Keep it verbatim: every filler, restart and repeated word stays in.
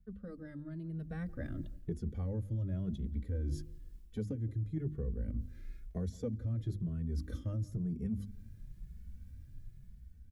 program running in the background. It's a powerful analogy because, just like a computer program, our subconscious mind is constantly influenced.